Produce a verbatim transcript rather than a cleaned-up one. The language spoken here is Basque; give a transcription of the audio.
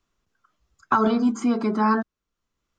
Aurreiritzi-eketan